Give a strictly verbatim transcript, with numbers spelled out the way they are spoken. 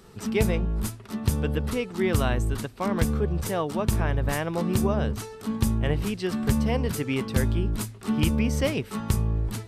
Thanksgiving, but the pig realized that the farmer couldn't tell what kind of animal he was, and if he just pretended to be a turkey, he'd be safe.